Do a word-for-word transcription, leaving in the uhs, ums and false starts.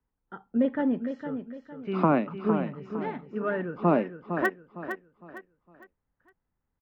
あメカニクスっていう分野ですね、はい、いわゆる、はいはい、